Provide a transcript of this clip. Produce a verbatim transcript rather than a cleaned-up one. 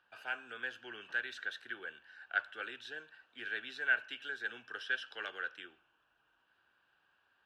Han només voluntaris que escriuen, actualitzen i revisen articles en un procés col·laboratiu.